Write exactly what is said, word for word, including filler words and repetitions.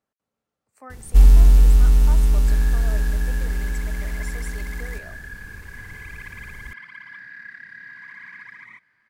For example, it is not possible to correlate the figurines with their associate curio.